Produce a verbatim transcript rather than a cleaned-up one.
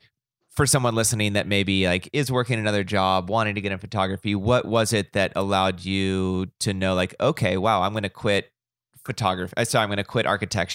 for someone listening that maybe like is working another job, wanting to get in photography, what was it that allowed you to know like, okay, wow, I'm going to quit photography. So I'm going to quit architecture